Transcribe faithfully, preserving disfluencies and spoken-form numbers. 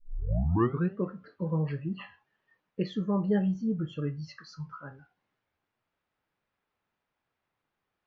Le report orange vif est souvent bien visible sur le disque central.